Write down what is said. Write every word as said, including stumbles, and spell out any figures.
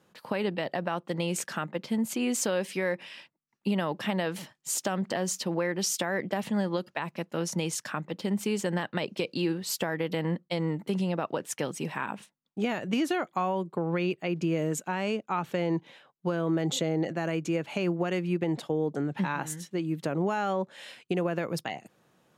quite a bit about the N A C E competencies. So if you're, you know, kind of stumped as to where to start, definitely look back at those N A C E competencies, and that might get you started in, in thinking about what skills you have. Yeah, these are all great ideas. I often will mention that idea of, hey, what have you been told in the past mm-hmm. that you've done well? You know, whether it was by a